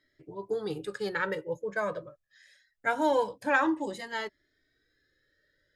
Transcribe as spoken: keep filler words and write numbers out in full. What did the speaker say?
国公民就可以拿美国护照的嘛。然后特朗普现在